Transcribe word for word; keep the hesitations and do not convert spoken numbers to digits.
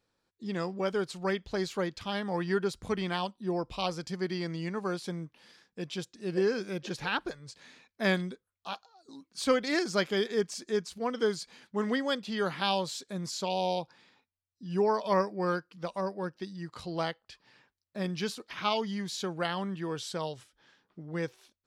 you know, whether it's right place, right time, or you're just putting out your positivity in the universe and it just, it is, it just happens. And I, so it is like, a, it's, it's one of those, when we went to your house and saw your artwork, the artwork that you collect, and just how you surround yourself with